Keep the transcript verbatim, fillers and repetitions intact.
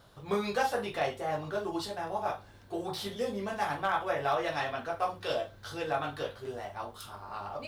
มึงก็สนิทไก่แจมึงก็รู้ใช่ไหมว่าแบบกูคิดเรื่องนี้มานานมากเว้ยแล้วยังไงมันก็ต้องเกิดขึ้นแล้วมันเกิดขึ้นแล้วครับ